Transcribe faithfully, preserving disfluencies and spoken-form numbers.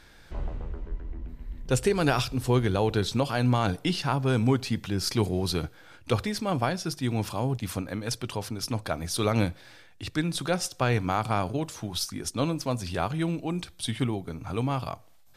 Das Thema der achten Folge lautet noch einmal: Ich habe Multiple Sklerose. Doch diesmal weiß es die junge Frau, die von M S betroffen ist, noch gar nicht so lange. Ich bin zu Gast bei Mara Rotfuß. Sie ist neunundzwanzig Jahre jung und Psychologin. Hallo Mara.